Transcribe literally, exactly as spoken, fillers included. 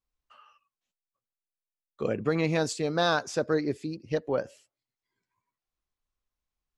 Go ahead, bring your hands to your mat, separate your feet hip width.